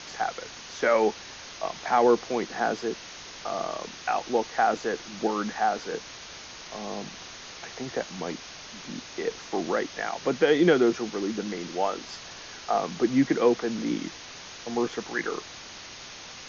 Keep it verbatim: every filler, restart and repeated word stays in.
have it. So uh, PowerPoint has it, um, Outlook has it, Word has it. Um, I think that might be it for right now. But the, you know, those are really the main ones. Um, but you could open the Immersive Reader